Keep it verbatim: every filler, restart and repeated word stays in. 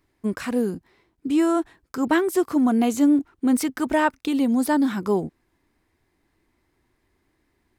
ओंखारो। बियो गोबां जोखोम मोननायजों मोनसे गोब्राब गेलेमु जानो हागौ।